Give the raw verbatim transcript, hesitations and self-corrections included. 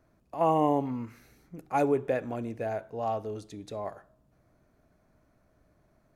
Um, I would bet money that a lot of those dudes are.